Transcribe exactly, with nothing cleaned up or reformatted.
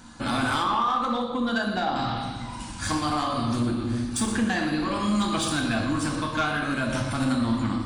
അവനാകെ നോക്കുന്നത് എന്താ? ചുരുക്കുണ്ടായാൽ മതി, വേറൊന്നും പ്രശ്നമില്ല. നമ്മൾ ചെറുപ്പക്കാരുടെ ഒരു അധപ്പതനം നോക്കണം.